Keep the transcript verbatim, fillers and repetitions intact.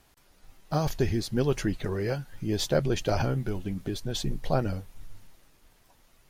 After his military career, he established a home building business in Plano.